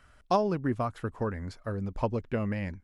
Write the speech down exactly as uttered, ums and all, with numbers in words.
All LibriVox recordings are in the public domain.